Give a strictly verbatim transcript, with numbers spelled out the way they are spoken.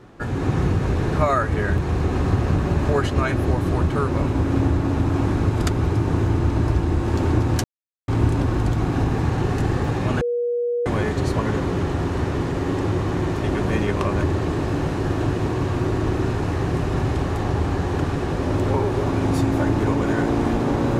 car here. Porsche nine forty-four Turbo. On the way, just wanted to take a video of it. Whoa, let's see if I can get over there.